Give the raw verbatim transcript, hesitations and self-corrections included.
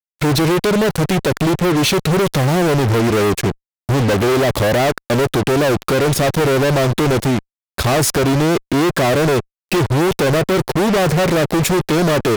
રેફ્રિજરેટરમાં થતી તકલીફો વિશે થોડો તણાવ અનુભવી રહ્યો છું. હું બગડેલા ખોરાક અને તૂટેલા ઉપકરણ સાથે રહેવા માંગતો નથી, ખાસ કરીને એ કારણે કે હું તેના પર ખૂબ આધાર રાખું છું તે માટે.